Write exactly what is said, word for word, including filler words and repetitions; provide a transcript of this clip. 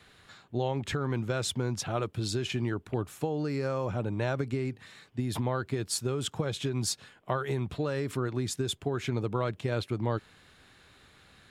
long-term investments, how to position your portfolio, how to navigate these markets. Those questions are in play for at least this portion of the broadcast with Mark.